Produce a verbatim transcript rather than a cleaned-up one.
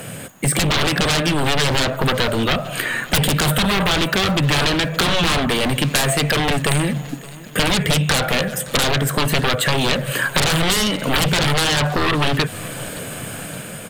इसकी बालिका कमाल की वो भी मैं आपको बता दूंगा। देखिए कस्तूरबा बालिका विद्यालय में कम मानदेय यानी कि पैसे कम मिलते हैं, फिर भी ठीक ठाक है, प्राइवेट स्कूल से तो अच्छा ही है। अगर हमें वहीं पर रहना है आपको और वहीं पे